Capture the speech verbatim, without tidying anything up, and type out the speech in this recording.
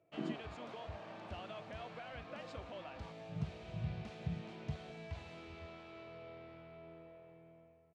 进的助攻，找到 Kyle Barron 单手扣篮。